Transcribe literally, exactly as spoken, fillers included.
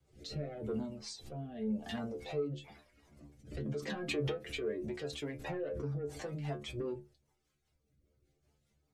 tab and on the spine and the page, it was contradictory, because to repair it, the whole thing had to be